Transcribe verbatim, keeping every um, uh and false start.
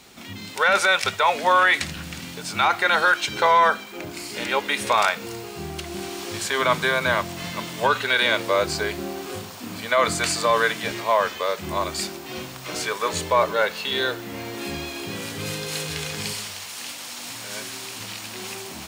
resin, but don't worry, it's not going to hurt your car and you'll be fine. You see what I'm doing there? I'm, I'm working it in, bud, see? If you notice, this is already getting hard, bud, honest. I see a little spot right here.